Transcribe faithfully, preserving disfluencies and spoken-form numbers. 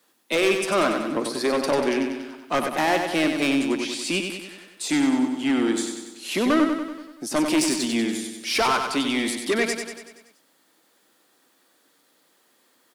a ton, mostly sale on television, of ad campaigns which seek to use humor, in some cases to use shock, to use gimmicks,